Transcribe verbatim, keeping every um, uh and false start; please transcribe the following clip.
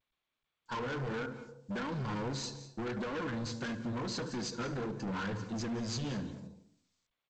However, Down House, where Doran spent most of his adult life, is a museum.